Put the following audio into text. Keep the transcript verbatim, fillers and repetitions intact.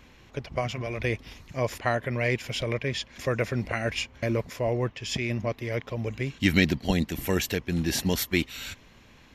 at the possibility of park and ride facilities for different parts. I look forward to seeing what the outcome would be. You've made the point the first step in this must be